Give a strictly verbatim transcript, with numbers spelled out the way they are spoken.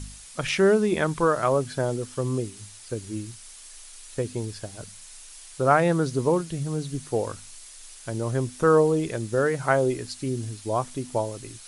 "Assure the Emperor Alexander from me," said he, taking his hat, "that I am as devoted to him as before. I know him thoroughly, and very highly esteem his lofty qualities.